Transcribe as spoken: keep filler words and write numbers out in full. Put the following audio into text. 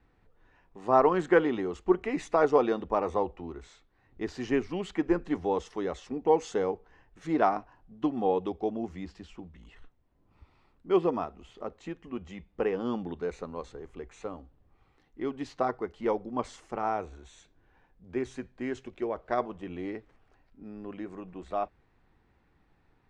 Varões galileus, por que estáis olhando para as alturas? Esse Jesus que dentre vós foi assunto ao céu, virá do modo como o viste subir. Meus amados, a título de preâmbulo dessa nossa reflexão, eu destaco aqui algumas frases desse texto que eu acabo de ler no livro dos Atos.